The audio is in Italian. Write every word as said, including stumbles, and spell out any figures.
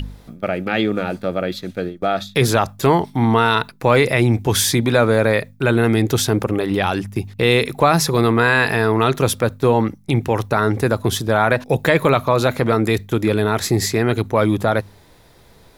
avrai mai un alto, avrai sempre dei bassi. Esatto, ma poi è impossibile avere l'allenamento sempre negli alti, e qua secondo me è un altro aspetto importante da considerare. Ok, quella cosa che abbiamo detto di allenarsi insieme che può aiutare